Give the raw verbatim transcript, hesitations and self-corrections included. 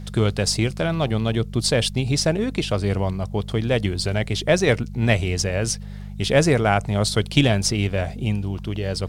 költesz hirtelen, nagyon nagyot tudsz esni, hiszen ők is azért vannak ott, hogy legyőzzenek, és ezért nehéz ez, és ezért látni azt, hogy kilenc éve indult ugye ez a